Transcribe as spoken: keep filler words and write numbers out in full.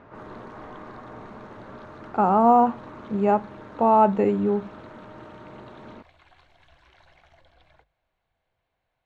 А, я падаю.